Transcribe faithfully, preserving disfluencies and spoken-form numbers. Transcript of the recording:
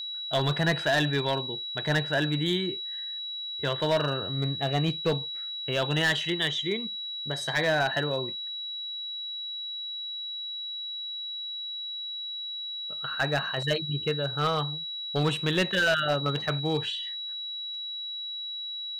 او مكانك في قلبي برضه، مكانك في قلبي دي يعتبر من اغاني التوب. هي اغنيه عشرين عشرين بس حاجه حلوه قوي. حاجه حزيني كده ها، ومش من اللي انت ما بتحبوش.